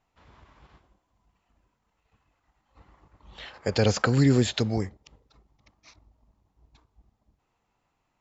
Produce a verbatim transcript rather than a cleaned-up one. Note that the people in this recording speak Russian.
это расковыривать с тобой